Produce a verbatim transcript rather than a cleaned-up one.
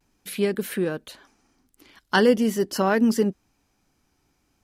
vier geführt. Alle diese Zeugen sind